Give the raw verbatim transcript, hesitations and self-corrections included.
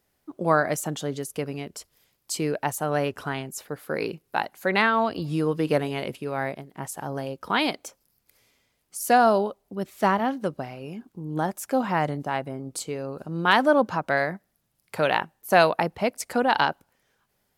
or essentially just giving it to S L A clients for free. But for now, you will be getting it if you are an S L A client. So with that out of the way, let's go ahead and dive into my little pupper, Coda. So I picked Coda up